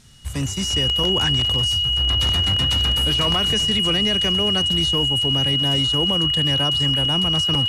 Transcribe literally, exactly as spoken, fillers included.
Atao any Ekosy. Jean-Marc Sirivolay niaraka aminao anatin'izao vaovao maraina izao manolotra ny arabo izay milalama manasa anao